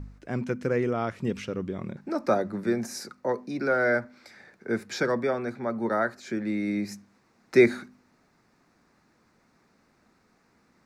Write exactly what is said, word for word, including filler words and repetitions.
M T Trailach nieprzerobiony. No tak, więc o ile w przerobionych Magurach, czyli tych